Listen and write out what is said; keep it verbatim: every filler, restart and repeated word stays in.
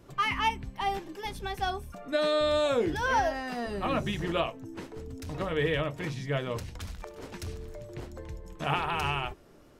I, I, I glitched myself. No! Look! I'm gonna beat people up. I'm coming over here. I'm gonna finish these guys off. Ah!